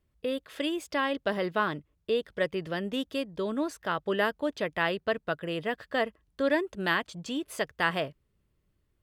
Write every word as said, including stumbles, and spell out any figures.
एक फ़्रीस्टाइल पहलवान एक प्रतिद्वंद्वी के दोनों स्कापुला को चटाई पर पकड़े रखकर तुरंत मैच जीत सकता है।